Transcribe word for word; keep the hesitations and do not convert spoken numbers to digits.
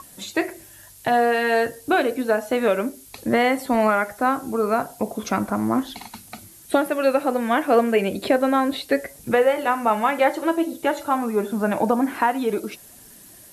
Ee, böyle güzel, seviyorum. Ve son olarak da burada da okul çantam var. Sonrasında burada da halım var. Halım da yine Ikea'dan almıştık. Ve de lambam var. Gerçi buna pek ihtiyaç kalmadı, görüyorsunuz. Hani odamın her yeri ışık.